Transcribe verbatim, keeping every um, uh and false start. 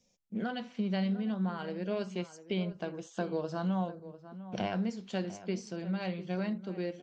Non è finita nemmeno male, però